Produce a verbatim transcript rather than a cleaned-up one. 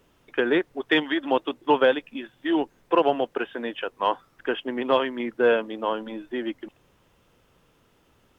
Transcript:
let. V tem vidimo tudi zelo velik izziv, probamo presenečati, no, s kakšnimi novimi idejami, novimi izzivi.